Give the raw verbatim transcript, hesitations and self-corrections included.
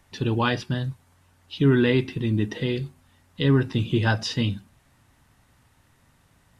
To the wise man he related in detail everything he had seen.